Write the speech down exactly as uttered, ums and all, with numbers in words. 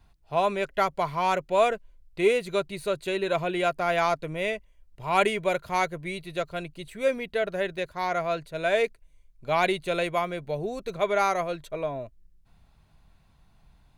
हम एकटा पहाड़ पर तेज गतिसँ चलि रहल यातायातमे भारी बरखाक बीच जखन किछुए मीटर धरि देखा रहल छलैक, गाड़ी चलयबामे बहुत घबरा रहल छलहुँ।